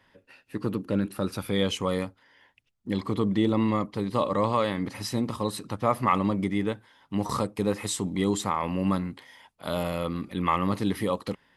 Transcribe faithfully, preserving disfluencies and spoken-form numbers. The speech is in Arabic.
في كتب كانت فلسفية شوية. الكتب دي لما ابتديت اقراها يعني بتحس ان انت خلاص انت بتعرف معلومات جديدة، مخك كده تحسه بيوسع عموما. آم، المعلومات اللي فيه اكتر.